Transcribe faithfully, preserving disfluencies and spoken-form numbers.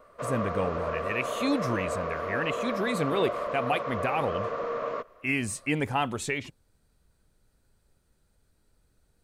them to go run it. And a huge reason they're here, and a huge reason, really, that Mike Macdonald is in the conversation.